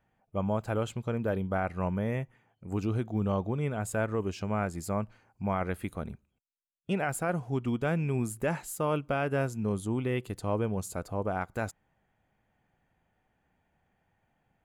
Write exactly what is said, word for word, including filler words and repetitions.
و ما تلاش میکنیم در این برنامه وجوه گوناگون این اثر رو به شما عزیزان معرفی کنیم. این اثر حدوداً نوزده سال بعد از نزول کتاب مستطاب اقدس